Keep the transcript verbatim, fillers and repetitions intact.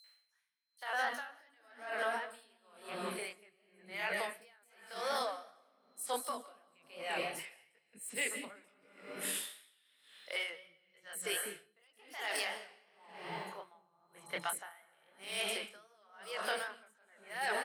tardar mucho en evaluar a los amigos y en generar confianza y todo, son pocos los que quedan. Sí, eh, es así. Pero hay que estar abierto, como viste, pasa en eso y todo, abierto a nuevas personalidades,